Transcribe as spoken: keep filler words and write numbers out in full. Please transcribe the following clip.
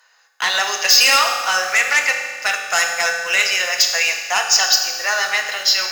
En la votació, el membre que pertanyi al col·legi de l'expedientat s'abstindrà d'emetre el seu